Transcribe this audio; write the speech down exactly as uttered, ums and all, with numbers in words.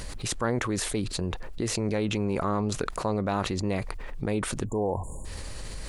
He sprang to his feet and, disengaging the arms that clung about his neck, made for the door.